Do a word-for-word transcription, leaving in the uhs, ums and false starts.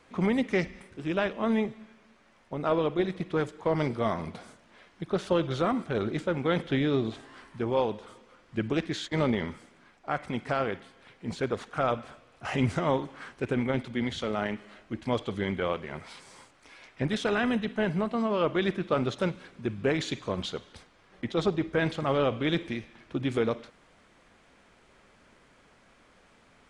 communicate rely only on our ability to have common ground. Because, for example, if I'm going to use the word, the British synonym, acne carrot, instead of cab, I know that I'm going to be misaligned with most of you in the audience. And this alignment depends not on our ability to understand the basic concept. It also depends on our ability to develop